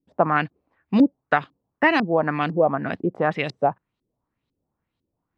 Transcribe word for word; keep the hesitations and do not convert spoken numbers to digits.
Mutta tänä vuonna mä oon huomannut, että itse asiassa